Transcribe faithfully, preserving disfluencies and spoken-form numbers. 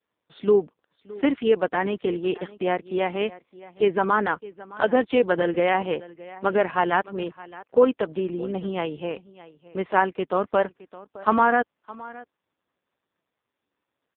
اسلوب صرف یہ بتانے کے لیے اختیار کیا ہے کہ زمانہ اگرچہ بدل گیا ہے مگر حالات میں کوئی تبدیلی نہیں آئی ہے۔ مثال کے طور پر ہمارا